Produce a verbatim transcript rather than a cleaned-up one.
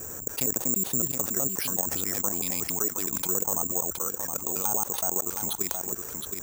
complete